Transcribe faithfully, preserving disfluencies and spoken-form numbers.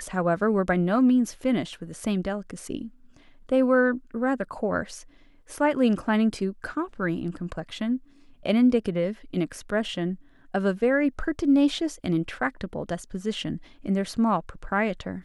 cakes, however, were by no means finished with the same delicacy. They were rather coarse, slightly inclining to coppery in complexion, and indicative, in expression, of a very pertinacious and intractable disposition in their small proprietor.